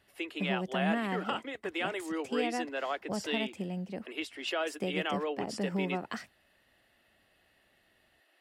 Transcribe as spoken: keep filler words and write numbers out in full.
behovet av närhet att bli accepterad och att höra till en grupp. Steget upp är behov av